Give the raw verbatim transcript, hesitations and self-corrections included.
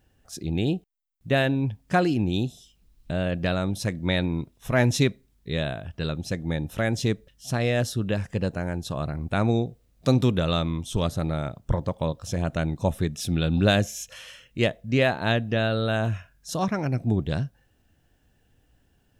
ini. Dan kali ini uh, dalam segmen friendship, ya dalam segmen friendship saya sudah kedatangan seorang tamu, tentu dalam suasana protokol kesehatan covid sembilan belas. Ya, dia adalah seorang anak muda